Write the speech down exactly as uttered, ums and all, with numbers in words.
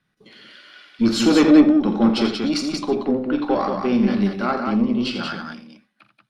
Il suo debutto concertistico pubblico avvenne all'età di undici anni.